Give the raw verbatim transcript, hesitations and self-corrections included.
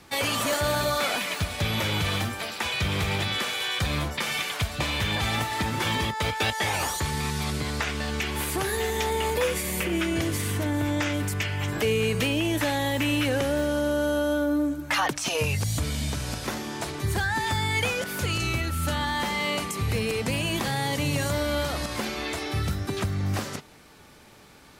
Baby Radio. Cut to. Voll die Vielfalt, Baby Radio.